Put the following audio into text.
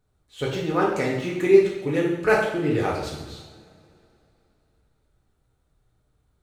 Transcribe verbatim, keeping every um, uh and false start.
سۄ چھِ نِوان کینچی کٔرِتھ کُلٮ۪ن پرٛٮ۪تھ کُنہِ لحاظس منٛز۔